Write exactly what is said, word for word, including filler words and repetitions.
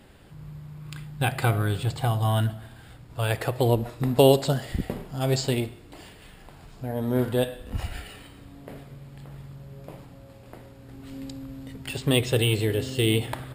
That cover is just held on by a couple of bolts. Obviously, I removed it. It just makes it easier to see.